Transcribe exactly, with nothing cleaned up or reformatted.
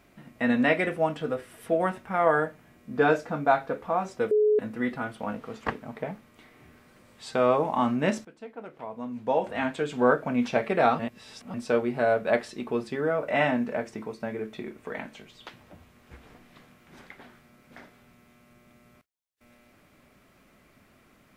And a negative one to the fourth power does come back to positive, and three times one equals three, okay? So on this particular problem, both answers work when you check it out. And so we have x equals zero and x equals negative two for answers.